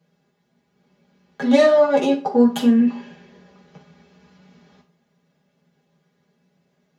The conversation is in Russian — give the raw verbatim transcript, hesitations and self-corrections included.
Клео и Кукин.